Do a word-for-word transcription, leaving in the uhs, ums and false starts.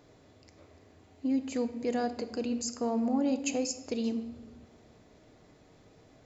ютуб пираты карибского моря часть три